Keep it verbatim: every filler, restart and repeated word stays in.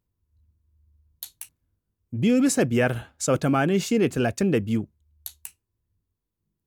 Biyu bisa biyar sau tamanin shi ne talatin da biyu.